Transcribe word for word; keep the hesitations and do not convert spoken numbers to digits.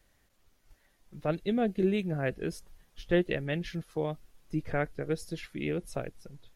Wann immer Gelegenheit ist, stellt er Menschen vor, die charakteristisch für ihre Zeit sind.